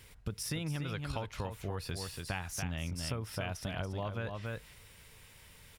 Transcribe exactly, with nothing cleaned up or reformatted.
But seeing but him seeing as a him cultural, as a cultural force is fascinating, fascinating. so fascinating. So fascinating. I love I it. Love it.